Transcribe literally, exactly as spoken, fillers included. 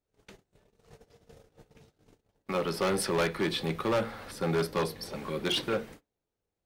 Dobro, zovem se Lajković Nikola, sedamdeset osme sam godište.